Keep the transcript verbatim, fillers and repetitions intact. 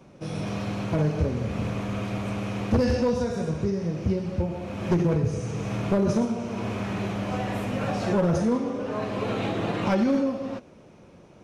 para el proyecto. Tres cosas se nos piden en el tiempo de Cuaresma. ¿Cuáles son? Oración, ayuno